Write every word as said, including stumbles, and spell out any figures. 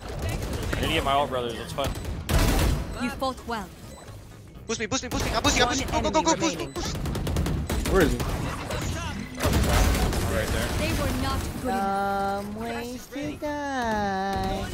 I need to get my ult, brothers. Let's fun. You fought well. Boost me, boost me, boost me. I'm boosting, I'm boosting. Go, go, go, go, boost, boost. Where is he? Right there. They were not good. Um, ways to die.